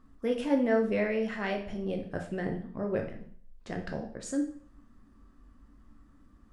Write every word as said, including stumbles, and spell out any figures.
Lake had no very high opinion of men or women, gentle or simple.